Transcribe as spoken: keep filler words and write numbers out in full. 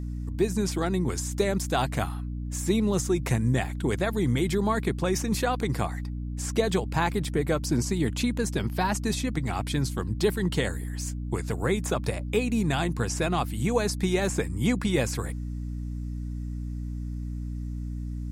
Business running with Stamps dot com. Seamlessly connect with every major marketplace and shopping cart. Schedule package pickups and see your cheapest and fastest shipping options from different carriers. With rates up to eighty-nine percent off U S P S and U P S rates.